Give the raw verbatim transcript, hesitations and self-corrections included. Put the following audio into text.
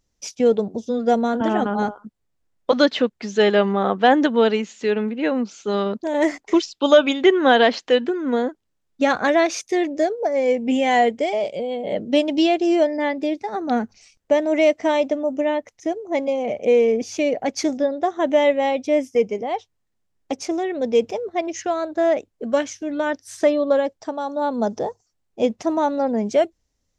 istiyordum uzun zamandır ama Aa, o da çok güzel ama. Ben de bu ara istiyorum biliyor musun? Kurs bulabildin mi, araştırdın mı? ya araştırdım e, bir yerde e, beni bir yere yönlendirdi ama ben oraya kaydımı bıraktım. Hani e, şey açıldığında haber vereceğiz dediler. Açılır mı dedim. Hani şu anda başvurular sayı olarak tamamlanmadı. E, tamamlanınca